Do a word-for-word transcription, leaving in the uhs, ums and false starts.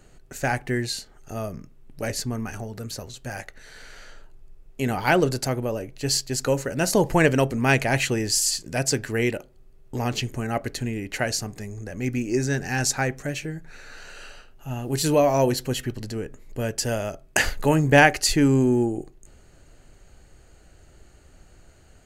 factors um, why someone might hold themselves back. You know, I love to talk about like just just go for it, and that's the whole point of an open mic. Actually, is that's a great launching point, opportunity to try something that maybe isn't as high pressure, uh, which is why I always push people to do it. But uh, going back to